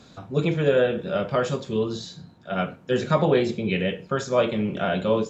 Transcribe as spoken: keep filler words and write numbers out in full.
Looking for the uh, partial tools, uh, there's a couple ways you can get it. First of all, you can uh, go